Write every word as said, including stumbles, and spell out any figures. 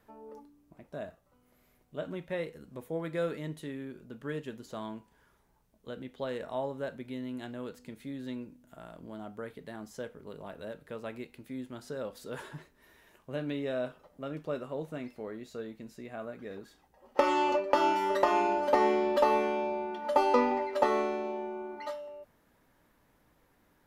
like that. Let me pay, before we go into the bridge of the song, let me play all of that beginning. I know it's confusing uh, when I break it down separately like that, because I get confused myself. So let me uh, let me play the whole thing for you so you can see how that goes.